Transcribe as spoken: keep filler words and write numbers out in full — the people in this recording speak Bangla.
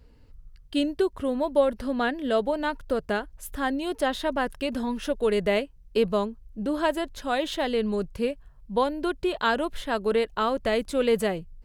কিন্তু ক্রমবর্ধমান লবণাক্ততা স্থানীয় চাষাবাদকে ধ্বংস করে দেয় এবং দুহাজার ছয় সালের মধ্যে বন্দরটি আরব সাগরের আওতায় চলে যায়।